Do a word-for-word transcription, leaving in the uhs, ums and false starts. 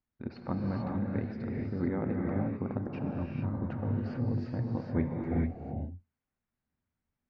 This is fundamentally based on the periodic bioproduction of natural resource cycle reform.